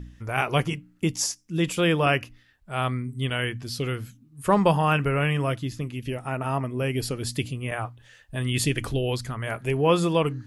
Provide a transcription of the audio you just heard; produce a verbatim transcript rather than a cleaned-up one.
that. Like it, it's literally like, um, you know, the sort of from behind, but only like you think if you're an arm and leg are sort of sticking out and you see the claws come out. There was a lot of